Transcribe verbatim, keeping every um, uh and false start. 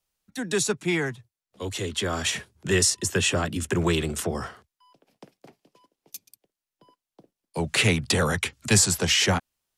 Doctor disappeared. Okay, Josh. This is the shot you've been waiting for. Okay, Derek. This is the shot.